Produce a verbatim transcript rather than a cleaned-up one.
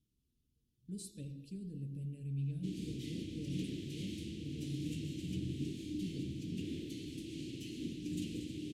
Lo specchio delle penne remiganti e il